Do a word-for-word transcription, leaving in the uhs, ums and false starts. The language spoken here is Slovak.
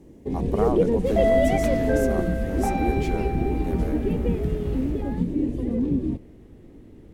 A práve o tejto ceste sa dnes večer budeme